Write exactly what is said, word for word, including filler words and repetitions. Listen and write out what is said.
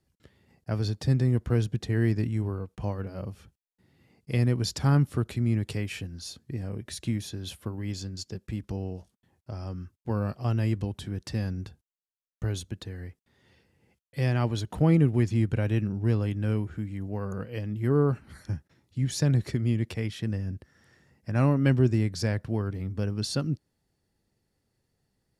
I was attending a presbytery that you were a part of, and it was time for communications, you know, excuses for reasons that people um, were unable to attend presbytery. And I was acquainted with you, but I didn't really know who you were. And you're, you sent a communication in, and I don't remember the exact wording, but it was something